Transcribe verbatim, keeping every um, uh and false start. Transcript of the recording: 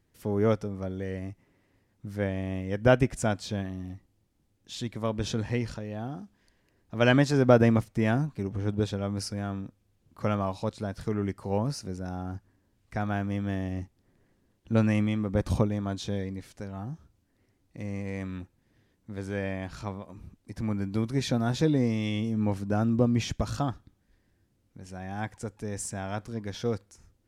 רפואיות, אבל... וידעתי קצת ש... שהיא כבר בשלהי חייה, אבל האמת שזה בא די מפתיע, כאילו פשוט בשלב מסוים כל המערכות שלה התחילו לקרוס, וזה היה כמה ימים אה, לא נעימים בבית חולים עד שהיא נפטרה. אה, וזה חו... התמודדות ראשונה שלי עם אובדן במשפחה, וזה היה קצת אה, סערת רגשות.